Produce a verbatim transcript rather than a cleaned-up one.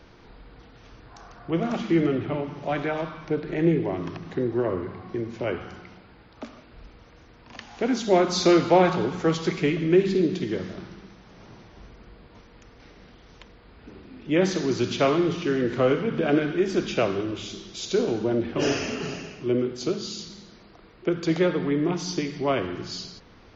Without human help, I doubt that anyone can grow in faith. That is why it's so vital for us to keep meeting together. Yes, it was a challenge during COVID, and it is a challenge still when health limits us, but together we must seek ways